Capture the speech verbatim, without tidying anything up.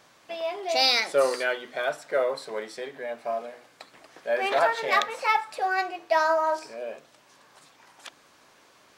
Chance. So now you passed go. So what do you say to grandfather? That is not chance. Grandfather, have two hundred dollars. Good.